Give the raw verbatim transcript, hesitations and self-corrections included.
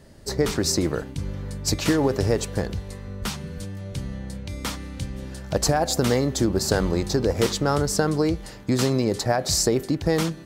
Hitch receiver. Secure with a hitch pin. Attach the main tube assembly to the hitch mount assembly using the attached safety pin